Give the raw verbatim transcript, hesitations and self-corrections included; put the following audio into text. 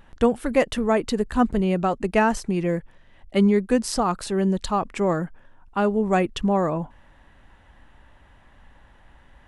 Don't forget to write to the company about the gas meter, and your good socks are in the top drawer. I will write tomorrow.